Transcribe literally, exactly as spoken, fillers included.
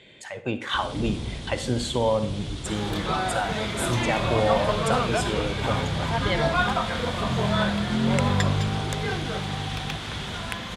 才会考虑，还是说你已经在新加坡找一些工作？